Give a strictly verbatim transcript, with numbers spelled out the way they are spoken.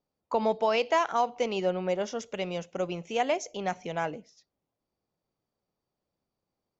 Como poeta ha obtenido numerosos premios provinciales y nacionales.